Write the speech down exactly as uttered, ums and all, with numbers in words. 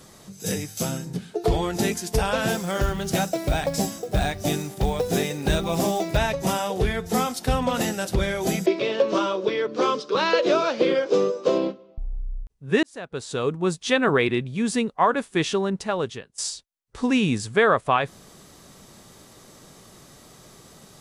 They find Corn takes his time, Herman's got the facts. Back and forth, they never hold back. My weird prompts, come on in, that's where we begin. My weird prompts, glad you're here. This episode was generated using artificial intelligence. Please verify.